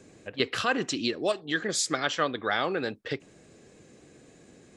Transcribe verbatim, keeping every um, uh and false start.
You cut it to eat it. What? You're going to smash it on the ground and then pick